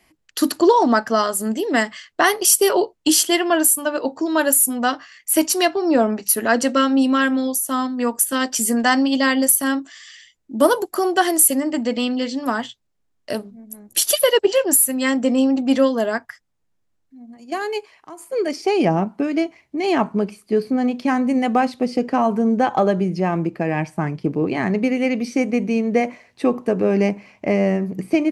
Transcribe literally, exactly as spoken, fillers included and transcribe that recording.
tutkulu olmak lazım, değil mi? Ben işte o işlerim arasında ve okulum arasında seçim yapamıyorum bir türlü. Acaba mimar mı olsam yoksa çizimden mi ilerlesem? Bana bu konuda hani senin de deneyimlerin var. E, Hı hı. Fikir verebilir misin? Yani deneyimli biri olarak. Hı hı. Yani aslında şey ya böyle ne yapmak istiyorsun hani kendinle baş başa kaldığında alabileceğin bir karar sanki bu. Yani birileri bir şey dediğinde çok da böyle e, seni